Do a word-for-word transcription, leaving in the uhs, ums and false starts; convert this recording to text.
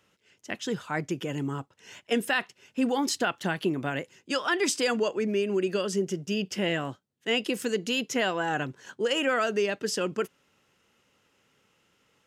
It's actually hard to get him up. In fact, he won't stop talking about it. You'll understand what we mean when he goes into detail. Thank you for the detail, Adam. Later on the episode, but